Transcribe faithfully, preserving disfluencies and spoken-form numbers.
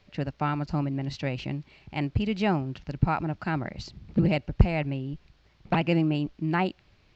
to the Farmers Home Administration, and Peter Jones of the Department of Commerce, who had prepared me by giving me night